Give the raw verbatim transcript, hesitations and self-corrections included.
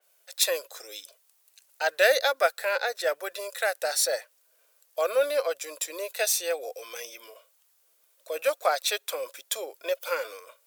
kyɛn kuro yi. Adai Abakan agye abɔdin krataa sɛ ɔno ne ɔdwontoni kɛseɛ wɔ ɔman yi mu. Kwadwo Kwakye tɔn pito ne paano.